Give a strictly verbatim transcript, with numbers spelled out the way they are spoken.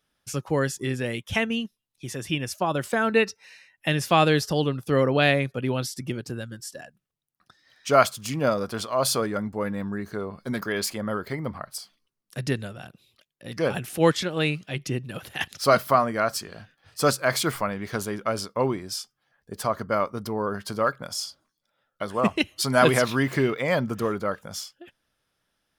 This, of course, is a Chemi. He says he and his father found it, and his father has told him to throw it away, but he wants to give it to them instead. Josh, did you know that there's also a young boy named Riku in the greatest game ever, Kingdom Hearts? I did know that. Good. Unfortunately, I did know that. So I finally got to you. So it's extra funny because they, as always, they talk about the door to darkness as well. So now we have Riku and the door to darkness.